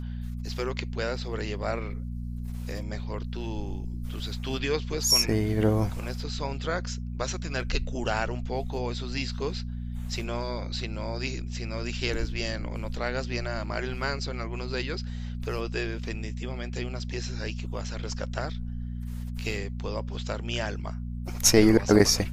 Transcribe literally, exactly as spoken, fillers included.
espero que puedas sobrellevar eh, mejor tu, tus estudios, pues, con, sí, bro. con estos soundtracks. Vas a tener que curar un poco esos discos, si no, si no, si no digieres bien o no tragas bien a Marilyn Manson en algunos de ellos, pero definitivamente hay unas piezas ahí que vas a rescatar, que puedo apostar mi alma. Sí, yo creo que sí.